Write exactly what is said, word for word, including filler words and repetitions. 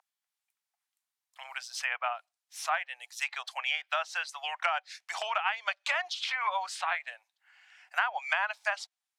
And what does it say about Sidon? Ezekiel twenty-eight, thus says the Lord God, behold, I am against you, O Sidon, and I will manifest